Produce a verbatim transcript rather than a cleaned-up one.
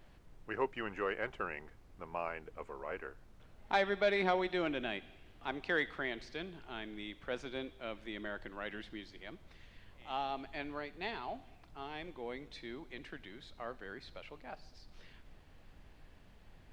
We hope you enjoy entering the mind of a writer. Hi everybody, how are we doing tonight? I'm Kerry Cranston. I'm the president of the American Writers Museum. Um, and right now, I'm going to introduce our very special guests.